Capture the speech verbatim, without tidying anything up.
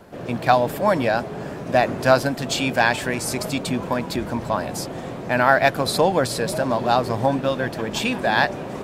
in California that doesn't achieve ASHRAE sixty-two point two compliance. And our EcoSolar system allows a home builder to achieve that